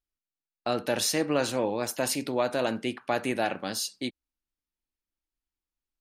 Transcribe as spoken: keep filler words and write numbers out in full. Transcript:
El tercer blasó està situat a l'antic pati d'armes i